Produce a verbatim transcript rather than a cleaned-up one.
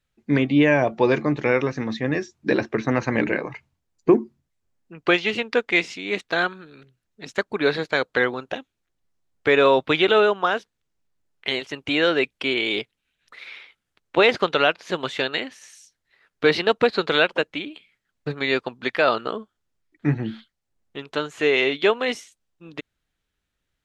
me iría a poder controlar las emociones de las personas a mi alrededor. ¿Tú? Pues yo siento que sí está, mm, está curiosa esta pregunta, pero pues yo lo veo más en el sentido de que puedes controlar tus emociones, pero si no puedes controlarte a ti, pues medio complicado, ¿no? Ujú. Entonces, yo me